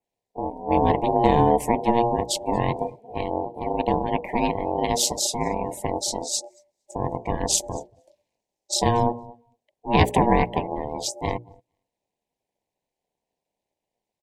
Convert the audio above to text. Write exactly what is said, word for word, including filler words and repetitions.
We want to be known for doing much good, and, and we don't want to create unnecessary offenses for the gospel. So we have to recognize that